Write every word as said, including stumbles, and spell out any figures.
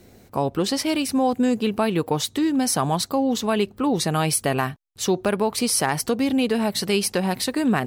Kaupluses Herismood müügil palju kostüüme, samas ka uus valik bluuse naistele. Superboxis säästupirnid üheksateist üheksakümmend,